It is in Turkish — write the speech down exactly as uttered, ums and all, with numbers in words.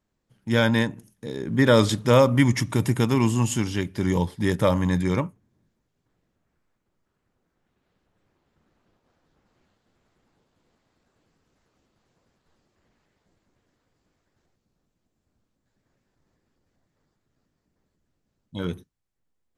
Yani e, birazcık daha bir buçuk katı kadar uzun sürecektir yol diye tahmin ediyorum. Evet.